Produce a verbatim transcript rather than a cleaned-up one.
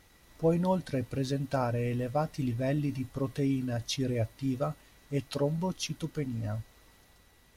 Può inoltre presentare elevati livelli di proteina C reattiva e trombocitopenia.